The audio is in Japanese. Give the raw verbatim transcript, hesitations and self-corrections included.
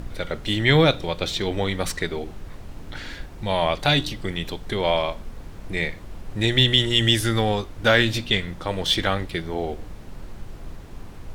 だから微妙やと私思いますけど、まあ大輝くんにとってはね、寝耳に水の大事件かもしらんけど、